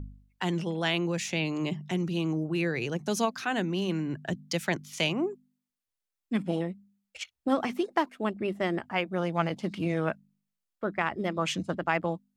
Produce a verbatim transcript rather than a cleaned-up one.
and languishing and being weary. Like those all kind of mean a different thing. Mm-hmm. Well, I think that's one reason I really wanted to do Forgotten Emotions of the Bible,